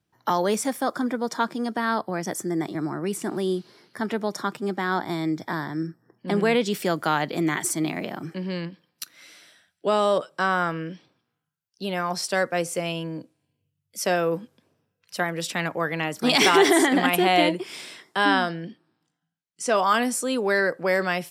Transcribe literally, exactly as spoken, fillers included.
always have felt comfortable talking about, or is that something that you're more recently comfortable talking about? And um, and mm-hmm. where did you feel God in that scenario? Mm-hmm. Well, um, you know, I'll start by saying, so, sorry, I'm just trying to organize my yeah. thoughts in my head. Okay. Um, so honestly, where where my